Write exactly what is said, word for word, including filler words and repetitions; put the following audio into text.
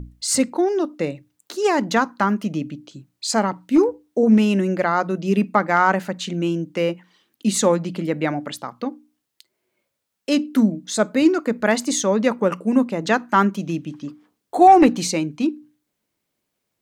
Secondo te, chi ha già tanti debiti sarà più o meno in grado di ripagare facilmente i soldi che gli abbiamo prestato? E tu, sapendo che presti soldi a qualcuno che ha già tanti debiti, come ti senti?